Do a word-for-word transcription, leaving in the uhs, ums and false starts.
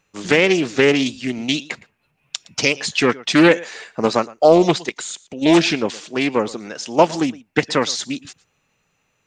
very, very unique texture to it, and there's an almost explosion of flavors. I mean, it's lovely bittersweet